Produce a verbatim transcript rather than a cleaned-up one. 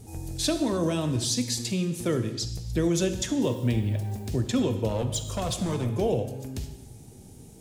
Somewhere around the sixteen thirties, there was a tulip mania, where tulip bulbs cost more than gold.